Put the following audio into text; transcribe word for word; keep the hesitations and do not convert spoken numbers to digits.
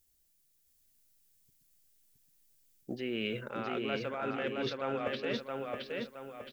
जी, अ, अगला सवाल मैं पूछता हूँ आपसे।